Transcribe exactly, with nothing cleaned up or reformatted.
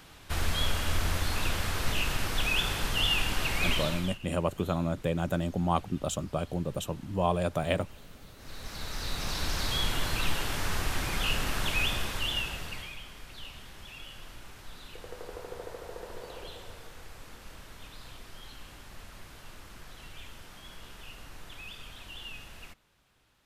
Niin, niin he ovat kyllä sanoneet, että ei näitä niin kuin maakuntatason tai kuntatason vaaleja tai ehdokkaita.